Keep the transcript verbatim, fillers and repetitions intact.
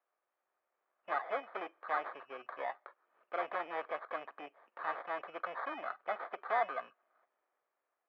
Now, hopefully prices will drop, but I don't know if that's going to be passed on to the consumer. That's the problem.